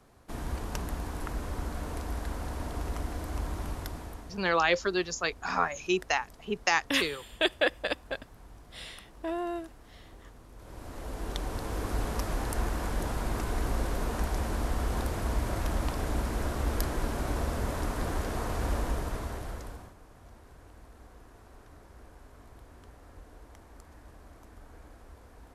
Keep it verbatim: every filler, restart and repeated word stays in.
in their life where they're just like, oh, I hate that. I hate that too. uh.